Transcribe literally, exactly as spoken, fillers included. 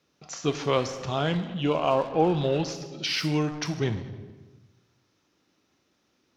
That's the first time you are almost sure to win.